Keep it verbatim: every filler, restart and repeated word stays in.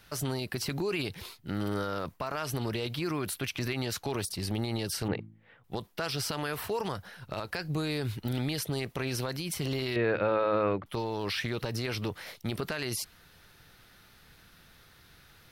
Разные категории по-разному реагируют с точки зрения скорости изменения цены. Вот та же самая форма, как бы местные производители, кто шьет одежду, не пытались